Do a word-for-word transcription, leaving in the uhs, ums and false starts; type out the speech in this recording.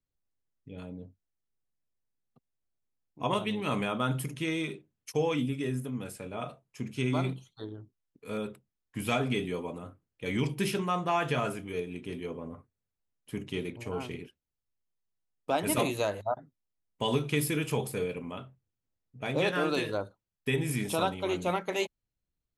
Yani. Ama Yani bilmiyorum ya, ben Türkiye'yi çoğu ili gezdim mesela. ben de Türkiye'yi Türkiye'yim. e, güzel geliyor bana. Ya yurt dışından daha cazibeli geliyor bana Türkiye'deki çoğu Yani. şehir. Bence de Mesela güzel ya. Balıkesir'i çok severim ben. Ben Evet, orada genelde güzel. deniz insanıyım Çanakkale, hani. Çanakkale